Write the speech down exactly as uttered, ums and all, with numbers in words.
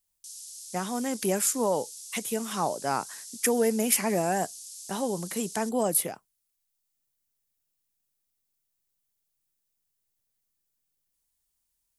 然后那别墅还挺好的，周围没啥人，然后我们可以搬过去。